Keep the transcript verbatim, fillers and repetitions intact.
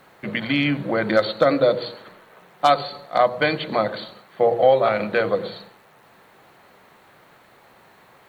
We believe were their standards as our benchmarks for all our endeavors.